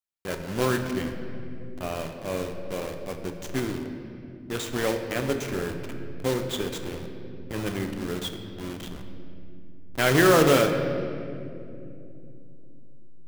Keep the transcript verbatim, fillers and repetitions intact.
that merging uh, of, uh, of the two, Israel and the church, coexisting in the New Jerusalem. Now here are the